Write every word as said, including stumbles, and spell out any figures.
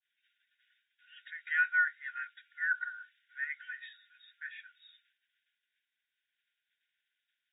Altogether, he looked darker, vaguely suspicious.